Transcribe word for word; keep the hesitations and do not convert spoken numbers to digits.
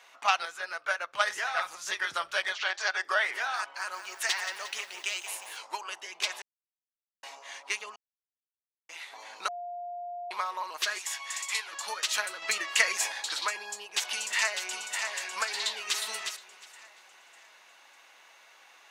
Partners in a better place. Yeah. Got some secrets I'm taking straight to the grave. Yeah. I, I don't get tired, no giving gates. Roll at that gas. Yeah, yo. No all on her face. In the court trying to beat the case. Cause many niggas keep hate. Many niggas fool.